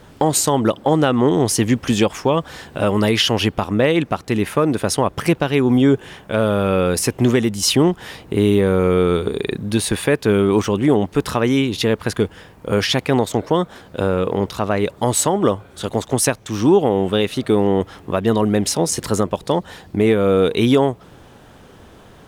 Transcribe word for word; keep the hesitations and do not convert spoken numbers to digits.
ensemble en amont, on s'est vu plusieurs fois, euh, on a échangé par mail, par téléphone, de façon à préparer au mieux euh, cette nouvelle édition. Et euh, de ce fait, euh, aujourd'hui, on peut travailler, je dirais presque euh, chacun dans son coin. Euh, on travaille ensemble, c'est-à-dire qu'on se concerte toujours, on vérifie qu'on on va bien dans le même sens, c'est très important, mais euh, ayant